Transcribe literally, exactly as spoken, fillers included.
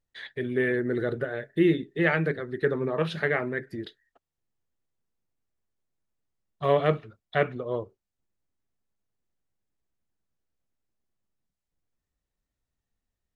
اللي من الغردقه. ايه ايه عندك قبل كده؟ ما نعرفش حاجه عنها كتير. اه قبل قبل اه.